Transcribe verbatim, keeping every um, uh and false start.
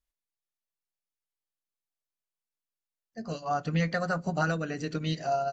দেখো, আহ, তুমি একটা কথা খুব ভালো বলে যে তুমি